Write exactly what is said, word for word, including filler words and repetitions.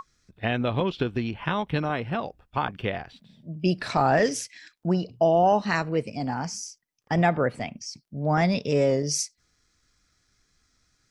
and the host of the How Can I Help podcast. Because we all have within us a number of things. One is